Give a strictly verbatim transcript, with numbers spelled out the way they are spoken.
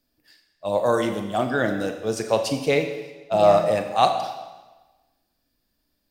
or, or even younger, and the, what's it called, T K uh, yeah. and up.